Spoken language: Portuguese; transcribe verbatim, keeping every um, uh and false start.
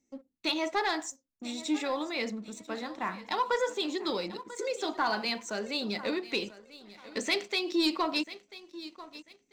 Tem restaurantes de tijolo mesmo, que você pode entrar. É uma coisa assim, de doido. Se me soltar lá dentro sozinha, eu me perco. Eu sempre tenho que ir com alguém